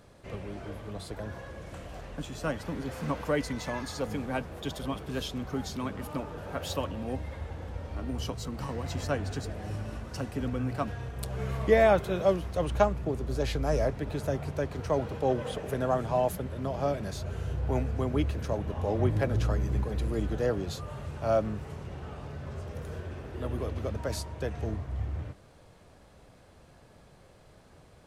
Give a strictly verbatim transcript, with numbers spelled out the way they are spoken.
but we, we lost the game. As you say, it's not as if we're not creating chances. I think we had just as much possession than Crewe tonight, if not perhaps slightly more. And more shots on goal, as you say, it's just taking them when they come. Yeah, I was, I was, I was comfortable with the possession they had because they they controlled the ball sort of in their own half and, and not hurting us. When when we controlled the ball, we penetrated and got into really good areas. Um, you know, we got we got the best dead ball